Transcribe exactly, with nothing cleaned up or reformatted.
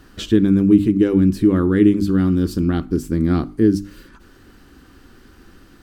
and then we can go into our ratings around this and wrap this thing up, is